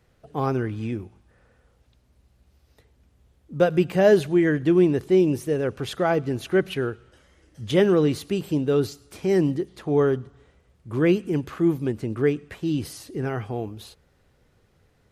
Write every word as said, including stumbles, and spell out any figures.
honor you. But because we are doing the things that are prescribed in Scripture, generally speaking, those tend toward great improvement and great peace in our homes.